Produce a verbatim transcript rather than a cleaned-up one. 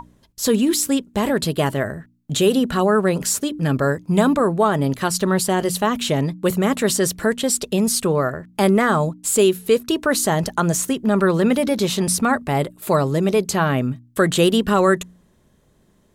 so you sleep better together. J D Power ranks Sleep Number number one in customer satisfaction with mattresses purchased in-store. And now, save fifty percent on the Sleep Number Limited Edition Smart Bed for a limited time. For J D Power